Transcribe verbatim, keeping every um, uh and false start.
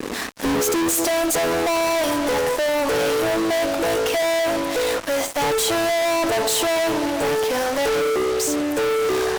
Constant stains on mine, like the way you make me care. Without you I'm a train, like your lips.